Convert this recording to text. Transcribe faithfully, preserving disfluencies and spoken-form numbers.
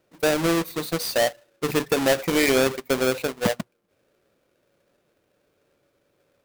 Fewn yr wythnos nesaf, felly dyma cyfeiriwyd ar gyfer y llyfrau.